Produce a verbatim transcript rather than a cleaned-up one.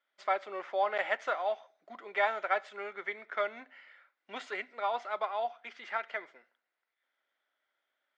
zwei zu null vorne, hätte auch gut und gerne drei zu null gewinnen können, musste hinten raus aber auch richtig hart kämpfen.